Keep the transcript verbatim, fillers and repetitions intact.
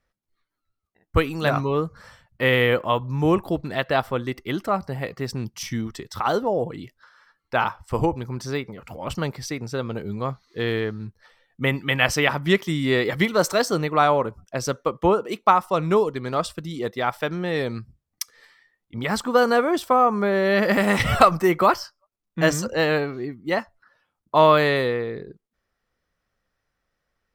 på en eller anden ja. måde. Øh, og målgruppen er derfor lidt ældre. Det, her, det er sådan tyve til tredive-årige, der forhåbentlig kommer til at se den. Jeg tror også, man kan se den, selvom man er yngre. Øh, men, men altså, jeg har virkelig, jeg har virkelig været stresset, Nikolaj, over det. Altså, b- både, ikke bare for at nå det, men også fordi, at jeg er fandme... Øh, jamen, jeg har sgu været nervøs for, om, øh, om det er godt. Mm-hmm. Altså, øh, ja. Og... Øh,